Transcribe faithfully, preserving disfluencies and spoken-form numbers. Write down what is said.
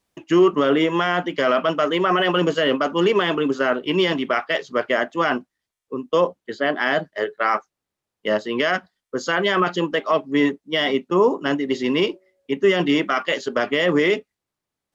tujuh, dua puluh lima, tiga puluh delapan, empat puluh lima, mana yang paling besar? empat puluh lima yang paling besar. Ini yang dipakai sebagai acuan untuk desain air aircraft. Ya, sehingga besarnya maksimum take off weight-nya itu nanti di sini itu yang dipakai sebagai W